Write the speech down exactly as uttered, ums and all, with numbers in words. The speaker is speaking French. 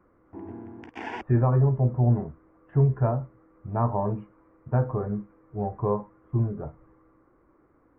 Ces variantes ont pour nom Chunka, Naranj, Dakon ou encore Sunga.